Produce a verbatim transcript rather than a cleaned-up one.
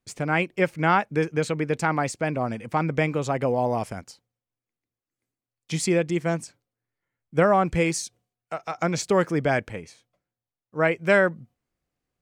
tonight. If not, th- this will be the time I spend on it. If I'm the Bengals, I go all offense. Did you see that defense? They're on pace, uh, an historically bad pace, right? They're